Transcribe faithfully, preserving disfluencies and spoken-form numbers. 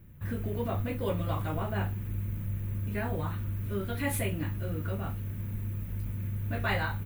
คือกูก็แบบไม่โกรธมึงหรอกแต่ว่าแบบอีกแล้วเหรอวะเออก็แค่เซ็งอ่ะเออก็แบบไม่ไปละ